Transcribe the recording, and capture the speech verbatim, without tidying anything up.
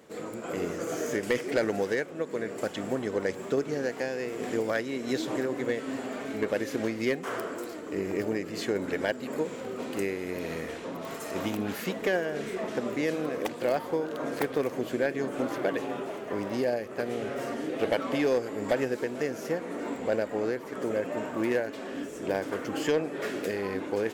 Eh, se mezcla lo moderno con el patrimonio, con la historia de acá de, de Ovalle, y eso creo que me, me parece muy bien. Eh, es un edificio emblemático que dignifica también el trabajo, ¿cierto?, de los funcionarios municipales. Hoy día están repartidos en varias dependencias, van a poder, ¿cierto?, una vez concluida la construcción, eh, poder